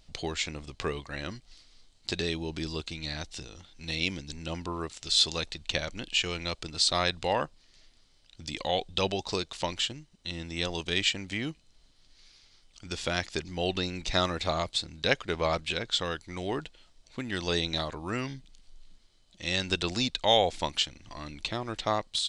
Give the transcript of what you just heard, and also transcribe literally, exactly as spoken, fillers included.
portion of the program. Today we'll be looking at the name and the number of the selected cabinet showing up in the sidebar, the Alt double-click function in the elevation view, the fact that molding, countertops, and decorative objects are ignored when you're laying out a room, and the delete all function on countertops,